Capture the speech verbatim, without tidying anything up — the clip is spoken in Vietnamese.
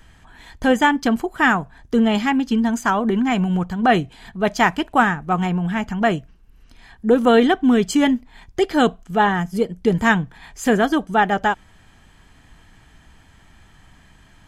Thời gian chấm phúc khảo từ ngày hai mươi chín tháng sáu đến ngày mùng một tháng bảy và trả kết quả vào ngày mùng hai tháng bảy. Đối với lớp mười chuyên, tích hợp và diện tuyển thẳng, Sở Giáo dục và Đào tạo